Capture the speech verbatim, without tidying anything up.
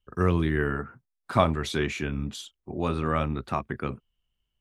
earlier conversations was around the topic of